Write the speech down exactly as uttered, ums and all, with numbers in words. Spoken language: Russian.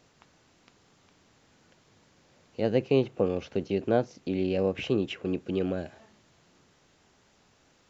Я так и не понял, что девятнадцать, или я вообще ничего не понимаю.